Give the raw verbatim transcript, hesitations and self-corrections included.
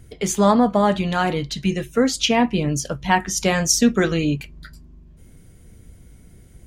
Islamabad United to be the first champions of Pakistan Super League.